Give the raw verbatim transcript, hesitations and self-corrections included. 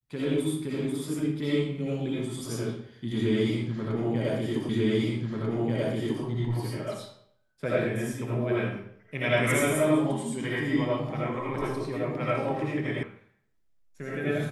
¿Qué le gusta, qué le gusta hacer y qué no le gusta hacer? Y yo le dije, me la puedo quedar quieto, y yo le dije, me la puedo quedar quieto con mi por si acaso. O sea, yo necesito mover. En la empresa de los monstruos, yo le dije que iba a comprar los repuestos y iba a comprar todo lo que quería. ¿Se me entiende?